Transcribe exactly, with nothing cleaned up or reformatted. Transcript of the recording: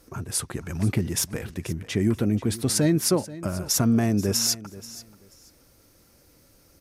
Adesso qui abbiamo anche gli esperti che ci aiutano in questo senso. uh, Sam Mendes